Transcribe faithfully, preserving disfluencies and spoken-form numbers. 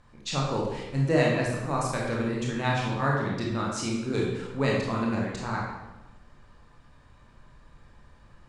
chuckled, and then, as the prospect of an international argument did not seem good, went on another tack.